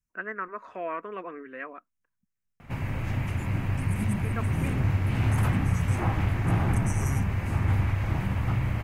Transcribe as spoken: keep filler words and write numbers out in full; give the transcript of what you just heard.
แล้วแน่นอนว่าคอเราต้องระวังอยู่แล้วอ่ะนี่ก็วิ่ง